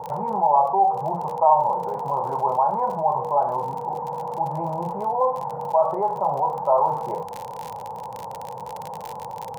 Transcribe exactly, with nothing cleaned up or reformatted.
Длинный молоток двухсоставной, то есть мы в любой момент можем с вами удлинить его посредством вот второй секции.